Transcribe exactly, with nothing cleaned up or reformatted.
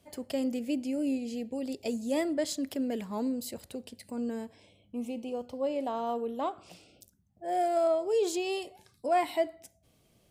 وكاين دي فيديو يجيبوا لي ايام باش نكملهم، سورتو كي تكون اون فيديو طويله ولا أه ويجي واحد